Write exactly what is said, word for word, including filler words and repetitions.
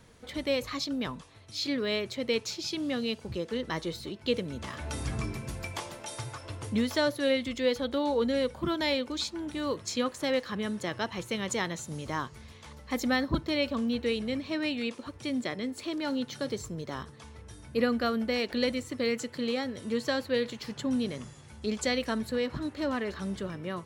최대 사십 명, 실외 최대 칠십 명의 고객을 맞을 수 있게 됩니다. 뉴사우스웨일즈주에서도 오늘 코로나십구 신규 지역사회 감염자가 발생하지 않았습니다. 하지만 호텔에 격리돼 있는 해외 유입 확진자는 세 명이 추가됐습니다. 이런 가운데 글래디스 베르지클리안 뉴사우스웨일즈 주총리는 일자리 감소의 황폐화를 강조하며